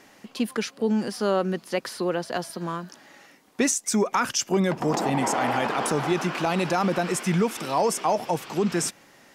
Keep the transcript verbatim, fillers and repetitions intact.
Tief gesprungen ist er mit sechs so das erste Mal. Bis zu acht Sprünge pro Trainingseinheit absolviert die kleine Dame. Dann ist die Luft raus, auch aufgrund des